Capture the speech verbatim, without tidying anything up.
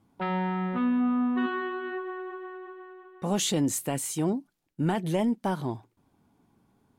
Prochaine station, Madeleine Parent.